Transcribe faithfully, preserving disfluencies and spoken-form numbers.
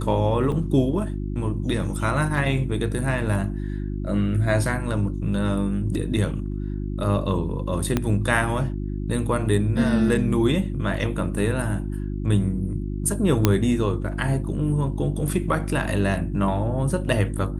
có Lũng Cú ấy, một điểm khá là hay. Với cái thứ hai là ừm, Hà Giang là một ờ, địa điểm ờ, ở ở trên vùng cao ấy, liên quan đến ờ, Ừ. lên núi ấy, mà em cảm thấy là mình rất nhiều người đi rồi và ai cũng cũng cũng feedback lại là nó rất đẹp và